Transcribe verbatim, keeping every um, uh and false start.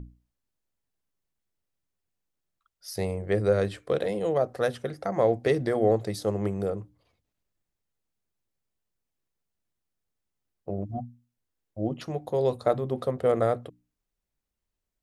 Sim, verdade. Porém, o Atlético ele tá mal. Perdeu ontem, se eu não me engano. O o último colocado do campeonato